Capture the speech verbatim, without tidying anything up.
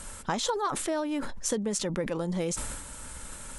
"I shall not fail you," said Mister Briggerland Haste.